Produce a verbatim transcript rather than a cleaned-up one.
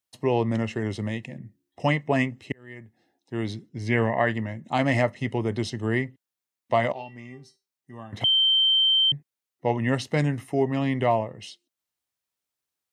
hospital administrators are making. Point blank, period. There's zero argument. I may have people that disagree. By all means, you are entitled. But when you're spending four million dollars